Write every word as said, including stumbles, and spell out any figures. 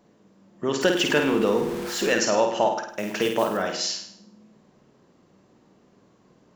Roasted Chicken Noodle Sweet and Sour Pork and Claypot Rice